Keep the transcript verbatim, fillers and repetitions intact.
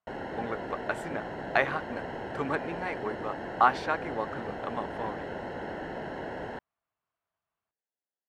ꯍꯣꯡꯂꯛꯄ ꯑꯁꯤꯅ ꯑꯩꯍꯥꯛꯅ ꯊꯨꯝꯍꯠꯅꯤꯡꯉꯥꯏ ꯑꯣꯏꯕ ꯑꯥꯁꯥꯒꯤ ꯋꯥꯈꯜꯂꯣꯟ ꯑꯃ ꯐꯥꯎꯔꯤ꯫